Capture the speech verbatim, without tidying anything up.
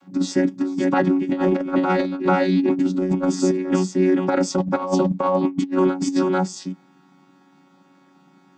Do certo de barulho, ai, ai, ai, eles dois nasceram, nasceram para São Paulo, São Paulo, eu nasci, eu nasci.